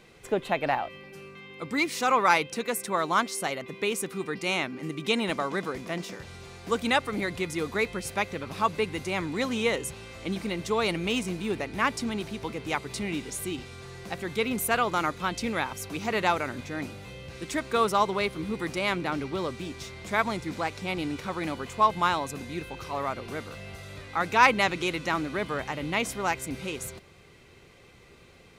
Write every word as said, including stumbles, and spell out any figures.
Let's go check it out. A brief shuttle ride took us to our launch site at the base of Hoover Dam in the beginning of our river adventure. Looking up from here gives you a great perspective of how big the dam really is, and you can enjoy an amazing view that not too many people get the opportunity to see. After getting settled on our pontoon rafts, we headed out on our journey. The trip goes all the way from Hoover Dam down to Willow Beach, traveling through Black Canyon and covering over twelve miles of the beautiful Colorado River. Our guide navigated down the river at a nice relaxing pace,